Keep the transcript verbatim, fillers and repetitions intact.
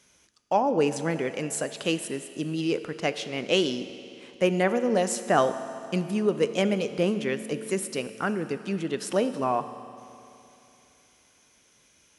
always rendered in such cases immediate protection and aid, they nevertheless felt, in view of the imminent dangers existing under the fugitive slave law,